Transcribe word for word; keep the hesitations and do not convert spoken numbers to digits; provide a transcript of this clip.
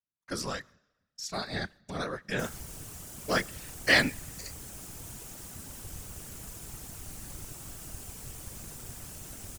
Because, like, it's not, yeah, whatever, yeah. Like, and...